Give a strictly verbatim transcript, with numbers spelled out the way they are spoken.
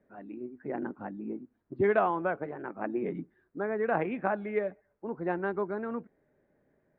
खाली है जी, खजाना खाली है जी, ਜਿਹੜਾ ਆਉਂਦਾ खजाना खाली है जी। मैं कहा ਜਿਹੜਾ है ही खाली है ਉਹਨੂੰ खजाना क्यों कहने, ਉਹਨੂੰ